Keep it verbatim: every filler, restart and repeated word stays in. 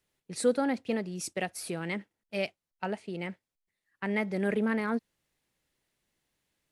Il suo tono è pieno di disperazione e, alla fine, a Ned non rimane al